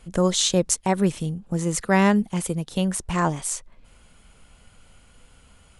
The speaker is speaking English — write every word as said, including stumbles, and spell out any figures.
those ships, everything was as grand as in a king's palace.